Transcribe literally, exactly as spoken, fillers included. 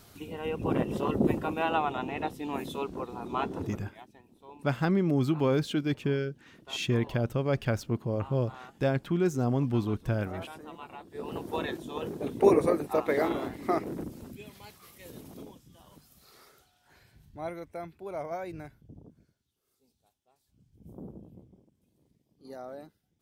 Dijera yo por el sol, en cambio a la bananera si no hay sol por las matas. و همین موضوع باعث شده که شرکت‌ها و کسب و کارها در طول زمان بزرگتر بشه. Margo tan pura vaina. Ya ven.